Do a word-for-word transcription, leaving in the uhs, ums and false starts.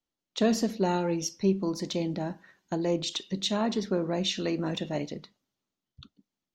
Joseph Lowery's People's Agenda alleged the charges were racially motivated.